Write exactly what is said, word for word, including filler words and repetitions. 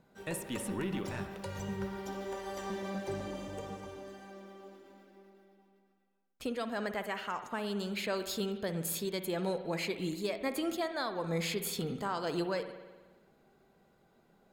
エスビーエス Radio App。听众朋友们大家好，欢迎您收听本期的节目，我是雨夜。那今天呢，我们是请到了一位